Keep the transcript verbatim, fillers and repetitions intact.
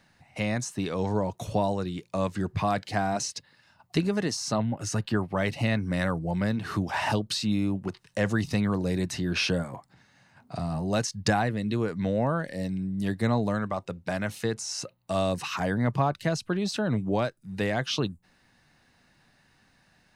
enhance the overall quality of your podcast. Think of it as some as like your right-hand man or woman who helps you with everything related to your show. Uh, let's dive into it more, and you're going to learn about the benefits of hiring a podcast producer and what they actually